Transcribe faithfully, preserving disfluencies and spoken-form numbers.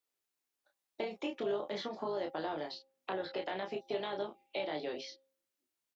El título es un juego de palabras, a los que tan aficionado era Joyce.